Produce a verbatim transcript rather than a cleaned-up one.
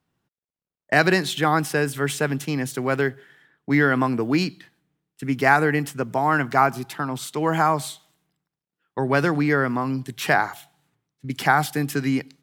Evidence, John says, verse seventeen, as to whether we are among the wheat to be gathered into the barn of God's eternal storehouse, or whether we are among the chaff to be cast into the